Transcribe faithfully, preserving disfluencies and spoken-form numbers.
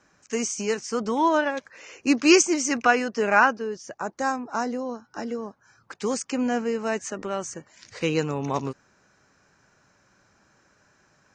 ты сердцу дорог, и песни все поют и радуются, а там, алло, алло, кто с кем навоевать собрался? Хрен его, мама.